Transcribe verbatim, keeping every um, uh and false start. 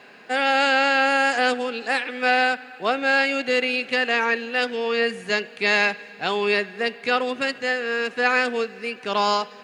جاءه الأعمى وما يدريك لعله يزكى أو يذكر فتنفعه الذكرى